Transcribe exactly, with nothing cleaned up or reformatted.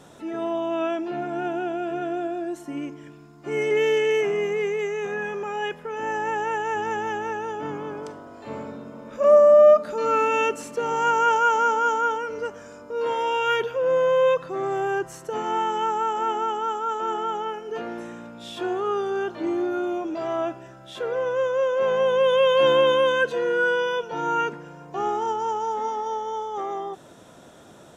Your mercy, hear my prayer. Who could stand, Lord, who could stand? Should you mark, should you mark all?